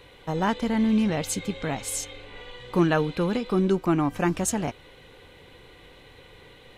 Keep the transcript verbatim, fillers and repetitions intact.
La Lateran University Press. Con l'autore conducono Franca Salè.